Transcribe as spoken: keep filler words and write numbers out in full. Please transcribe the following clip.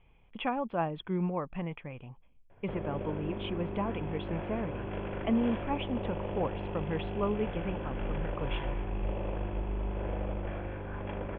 The child's eyes grew more penetrating. Isabel believed she was doubting her sincerity, and the impression took force from her slowly getting up from her cushion.